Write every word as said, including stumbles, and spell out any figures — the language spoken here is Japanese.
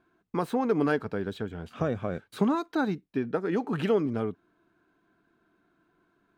まあそうでもない方いらっしゃるじゃないですか。はいはい。そのあたりってだからよく議論になる。